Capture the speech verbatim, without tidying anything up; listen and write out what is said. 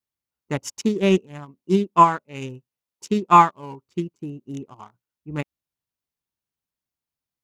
That's T A M E R A T R O T T E R. You may